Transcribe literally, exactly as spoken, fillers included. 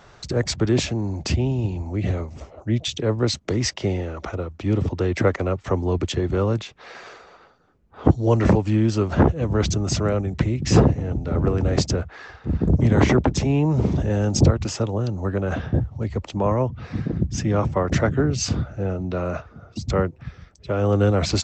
Expedition team, we have reached Everest Base Camp. Had a beautiful day trekking up from Lobuche Village. Wonderful views of Everest and the surrounding peaks, and uh, really nice to meet our Sherpa team and start to settle in. We're gonna wake up tomorrow, see off our trekkers, and uh, start dialing in our system.